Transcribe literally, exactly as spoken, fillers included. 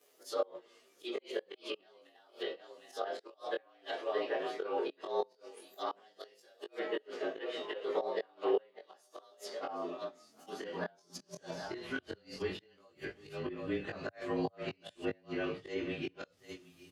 So you take the baking element out of it. So I just go out there and I think I just throw what he calls um, like the conviction, dip the ball down the way that my spots um, was able to have some success. It's really switching it all year. You know, we, we've come back from a lot of games to win. You know, today we gave up, today we gave